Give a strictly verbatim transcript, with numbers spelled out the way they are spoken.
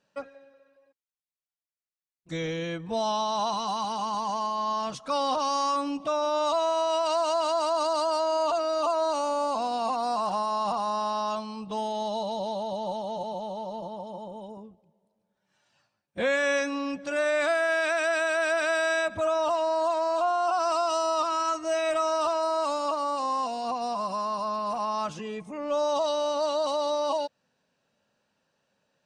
que vas cantando entre praderas y flores.